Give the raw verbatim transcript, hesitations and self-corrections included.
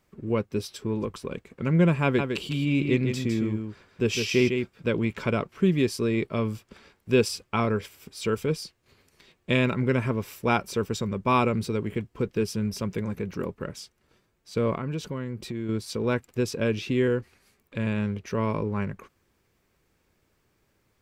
what this tool looks like. And I'm going to have it have key, key into, into the, the shape, shape that we cut out previously of this outer surface. And I'm going to have a flat surface on the bottom so that we could put this in something like a drill press. So I'm just going to select this edge here and draw a line across.